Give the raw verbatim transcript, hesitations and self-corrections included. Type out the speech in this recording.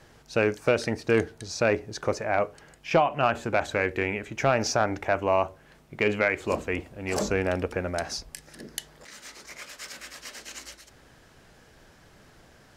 So the first thing to do, as I say, is cut it out. Sharp knife's the best way of doing it. If you try and sand Kevlar, it goes very fluffy and you'll soon end up in a mess.